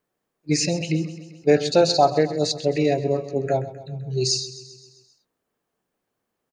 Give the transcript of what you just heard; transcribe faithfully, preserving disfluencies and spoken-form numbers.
Recently, Webster started a study abroad program in Greece.